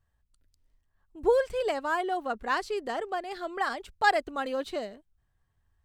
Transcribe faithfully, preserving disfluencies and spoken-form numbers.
ભૂલથી લેવાયેલો વપરાશી દર મને હમણાં જ પરત મળ્યો છે.